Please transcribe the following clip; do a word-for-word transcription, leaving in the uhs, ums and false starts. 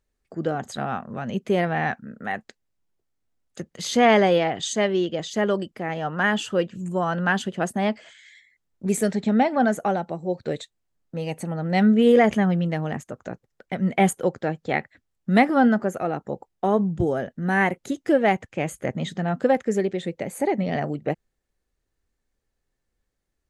kudarcra van ítélve, mert se eleje, se vége, se logikája máshogy van, máshogy használják. Viszont, hogyha megvan az alap a Hochdeutsch, még egyszer mondom, nem véletlen, hogy mindenhol ezt, oktat, ezt oktatják. Megvannak az alapok, abból már kikövetkeztetni, és utána a következő lépés, hogy te szeretnél-e úgy be